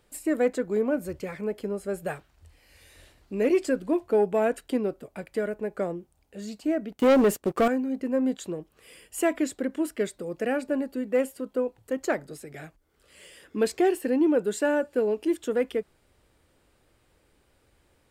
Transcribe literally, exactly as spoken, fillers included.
вече го имат за тяхна кинозвезда. Наричат го кълбоят в киното, актьорът на кон. Житие битие неспокойно и динамично, сякаш препускащо от раждането и детството, та чак до сега. Мъжкар с ранима душа, талантлив човек е